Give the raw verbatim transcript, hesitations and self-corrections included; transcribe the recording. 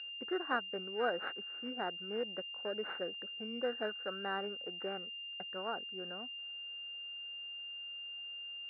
It would have been worse if he had made the codicil to hinder her from marrying again at all, you know.